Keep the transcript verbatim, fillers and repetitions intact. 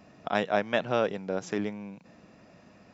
I I met her in the sailing